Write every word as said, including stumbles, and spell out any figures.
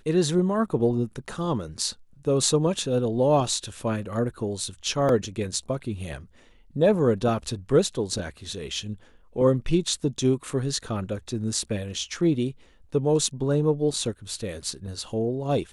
It is remarkable that the Commons, though so much at a loss to find articles of charge against Buckingham, never adopted Bristol's accusation or impeached the Duke for his conduct in the Spanish treaty, the most blamable circumstance in his whole life.